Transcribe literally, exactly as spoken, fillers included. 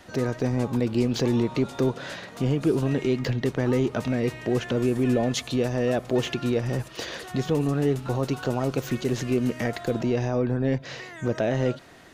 रहते हैं अपने गेम से रिलेटिव। तो यहीं पे उन्होंने एक घंटे पहले ही अपना एक पोस्ट अभी अभी लॉन्च किया है या पोस्ट किया है, जिसमें उन्होंने एक बहुत ही कमाल का फीचर इस गेम में ऐड कर दिया है और उन्होंने बताया है